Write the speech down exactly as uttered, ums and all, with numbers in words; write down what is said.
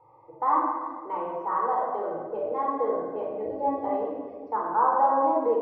Tát, này xá lợi tử, thiện nam tử, thiện nữ nhân ấy, chẳng bao lâu nhất định